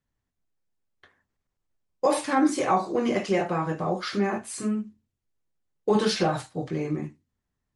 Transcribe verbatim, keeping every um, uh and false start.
Oft haben sie auch unerklärbare Bauchschmerzen oder Schlafprobleme.